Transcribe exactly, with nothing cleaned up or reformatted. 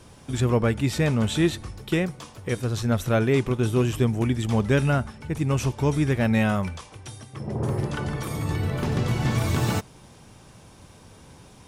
της Ευρωπαϊκής Ένωσης και έφτασαν στην Αυστραλία οι πρώτες δόσεις του εμβολίου της Moderna για την νόσο κόβιντ δεκαεννέα.